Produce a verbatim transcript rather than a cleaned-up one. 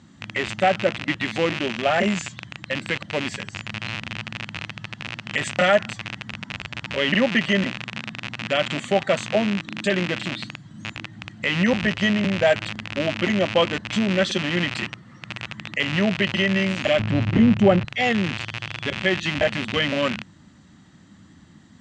A start that will be devoid of lies and fake promises. A start or a new beginning that will focus on telling the truth. A new beginning that will bring about the true national unity. A new beginning that will bring to an end the paging that is going on.